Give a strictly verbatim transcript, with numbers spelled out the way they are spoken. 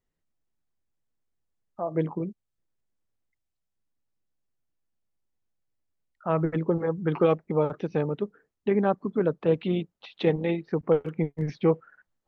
हाँ बिल्कुल। हाँ बिल्कुल, मैं बिल्कुल आपकी बात से सहमत हूँ। लेकिन आपको क्यों लगता है कि चेन्नई सुपर किंग्स जो